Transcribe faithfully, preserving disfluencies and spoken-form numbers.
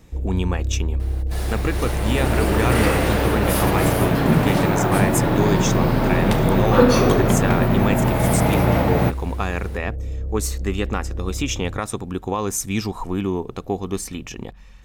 у Німеччині. Наприклад, є регулярне орієнтування громадської думки, яке називається Deutschland Trend. Воно проводиться німецьким суспільним мовником А Р Д. Ось дев'ятнадцятого січня якраз опублікували свіжу хвилю такого дослідження.